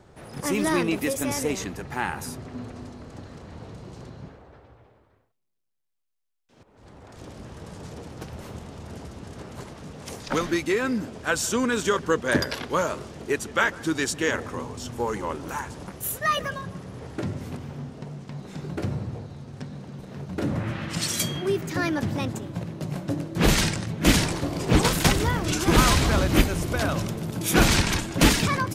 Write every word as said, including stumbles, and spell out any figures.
It seems we need dispensation to pass. We'll begin as soon as you're prepared. Well, it's back to the scarecrows for your last. Slay them all! We've time aplenty. How fell it with a spell?